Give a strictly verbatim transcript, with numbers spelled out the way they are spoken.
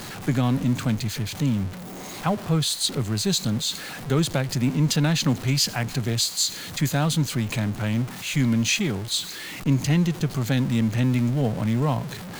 begun in twenty fifteen. Outposts of Resistance goes back to the international peace activists' two thousand three campaign, Human Shields, intended to prevent the impending war on Iraq.